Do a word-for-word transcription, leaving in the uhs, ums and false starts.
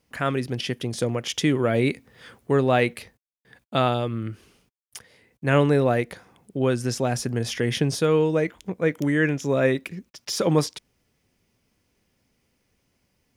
comedy's been shifting so much too, right? Where like, um, not only like was this last administration so like like weird and it's like it's almost